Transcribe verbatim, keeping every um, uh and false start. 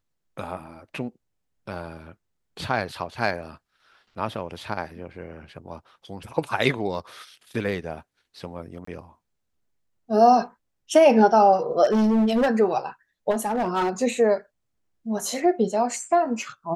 呃中呃菜炒菜啊，拿手的菜就是什么红烧排骨之类的，什么有没有？呃，这个倒呃您问住我了。我想想啊，就是我其实比较擅长